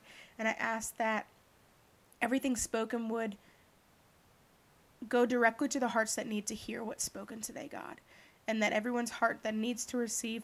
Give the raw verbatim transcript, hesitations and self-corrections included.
And I ask that everything spoken would go directly to the hearts that need to hear what's spoken today, God. And that everyone's heart that needs to receive